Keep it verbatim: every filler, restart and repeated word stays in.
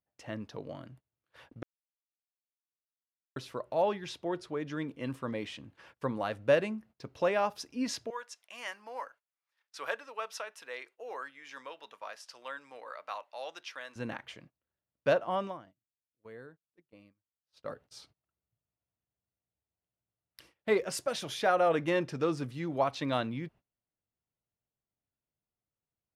ten to one. For all your sports wagering information, from live betting to playoffs, esports, and more. So head to the website today or use your mobile device to learn more about all the trends in action. Bet online, where the game starts. Hey, a special shout out again to those of you watching on YouTube.